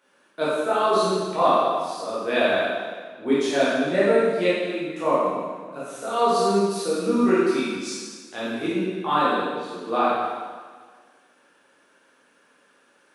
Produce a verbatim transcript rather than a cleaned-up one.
A thousand paths are there which have never yet been trodden, a thousand salubrities and hidden islands of life.